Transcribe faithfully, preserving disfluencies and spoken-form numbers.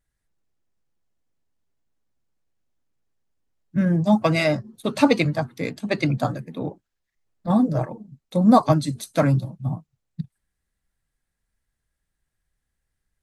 うん、なんかね、ちょっと食べてみたくて食べてみたんだけど、なんだろう。どんな感じって言ったらいいんだろうな。